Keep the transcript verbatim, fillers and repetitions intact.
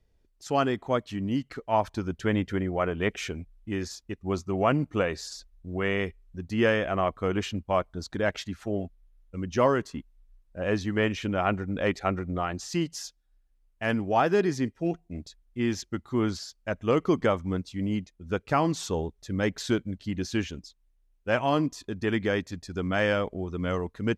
Tshwane, quite unique after the twenty twenty-one election, is it was the one place where the D A and our coalition partners could actually form a majority. Uh, as you mentioned, one hundred eight, one hundred nine seats. And why that is important is because at local government, you need the council to make certain key decisions. They aren't delegated to the mayor or the mayoral committee.